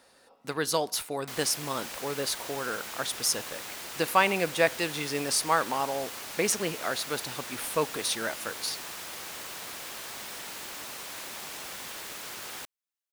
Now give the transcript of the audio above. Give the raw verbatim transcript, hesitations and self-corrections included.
the results for this month or this quarter are specific. Defining objectives using the SMART model basically are supposed to help you focus your efforts.